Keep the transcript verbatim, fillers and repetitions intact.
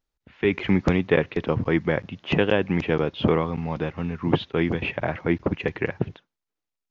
فکر می‌کنید در کتاب‌های بعدی چقدر می‌شود سراغ مادران روستایی و شهرهای کوچک رفت؟